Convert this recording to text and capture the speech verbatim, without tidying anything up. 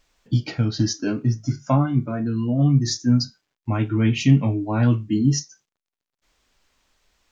ecosystem is defined by the long-distance migration of wild beasts.